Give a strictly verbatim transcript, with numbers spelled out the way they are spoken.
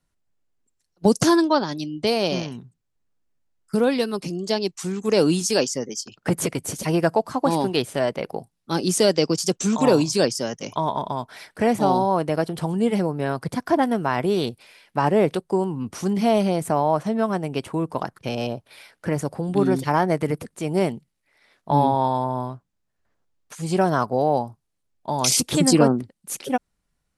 못하는 건 아닌데, 음. 그러려면 굉장히 불굴의 의지가 있어야 되지. 그치, 그치. 자기가 꼭 하고 싶은 어, 게 있어야 되고. 아, 있어야 되고, 진짜 불굴의 어. 의지가 있어야 돼. 어, 어, 어. 어, 그래서 내가 좀 정리를 해보면 그 착하다는 말이 말을 조금 분해해서 설명하는 게 좋을 것 같아. 그래서 공부를 음, 잘하는 애들의 특징은, 음, 어, 부지런하고, 어, 시키는 것, 부지런. 시키라고